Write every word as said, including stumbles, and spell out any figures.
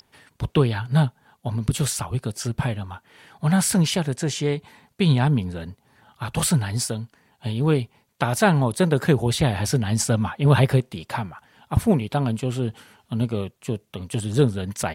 不对啊，那我们不就少一个支派了吗？哦，那剩下的这些便雅悯人啊，都是男生，呃、因为打仗哦，真的可以活下来还是男生嘛，因为还可以抵抗嘛。啊，妇女当然就是、呃、那个就等就是任人宰